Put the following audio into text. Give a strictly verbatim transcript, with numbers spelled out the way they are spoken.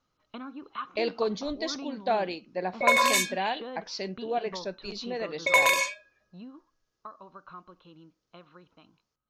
El conjunt escultòric de la font central accentua l'exotisme de l'espai.